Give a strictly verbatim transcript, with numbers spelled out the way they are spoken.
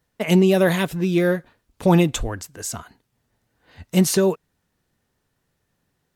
and the other half of the year pointed towards the sun. And so